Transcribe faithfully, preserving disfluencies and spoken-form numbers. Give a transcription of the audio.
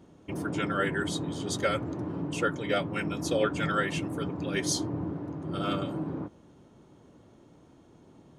for generators. He's just got strictly got wind and solar generation for the place. Uh,